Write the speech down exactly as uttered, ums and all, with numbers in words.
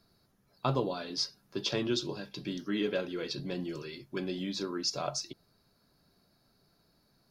Otherwise, the changes will have to be re-evaluated manually when the user restarts.